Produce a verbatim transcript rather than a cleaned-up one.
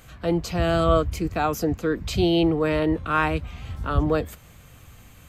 until two thousand thirteen when I um, went